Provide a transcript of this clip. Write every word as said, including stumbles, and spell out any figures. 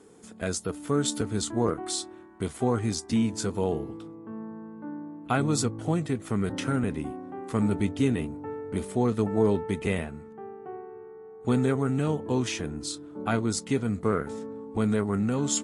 as the first of his works, before his deeds of old. I was appointed from eternity, from the beginning, before the world began. When there were no oceans, I was given birth, when there were no